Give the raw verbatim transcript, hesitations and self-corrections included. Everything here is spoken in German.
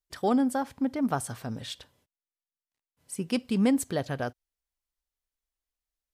Zitronensaft mit dem Wasser vermischt. Sie gibt die Minzblätter dazu.